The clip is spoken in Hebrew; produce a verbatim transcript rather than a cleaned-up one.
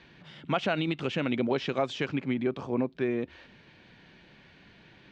מה שאני מתרשם, אני גם רואה שרז שכניק מידיעות אחרונות